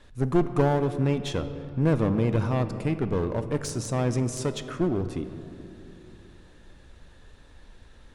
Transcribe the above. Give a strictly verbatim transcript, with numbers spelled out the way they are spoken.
The good God of nature never made a heart capable of exercising such cruelty.